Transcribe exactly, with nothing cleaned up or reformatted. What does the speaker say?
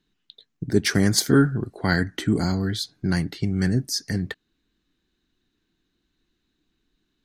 The transfer required two hours, nineteen minutes and